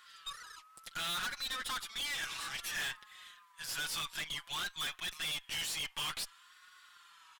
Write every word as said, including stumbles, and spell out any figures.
Uh, how come you never talk to me like that? Is that something you want? My widdly, juicy box